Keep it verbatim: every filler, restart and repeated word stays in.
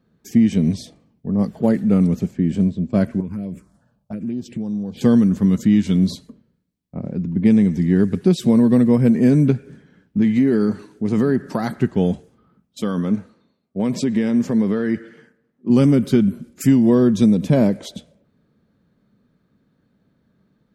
Ephesians. We're not quite done with Ephesians. In fact, we'll have at least one more sermon from Ephesians uh, at the beginning of the year. But this one, we're going to go ahead and end the year with a very practical sermon. Once again, from a very limited few words in the text.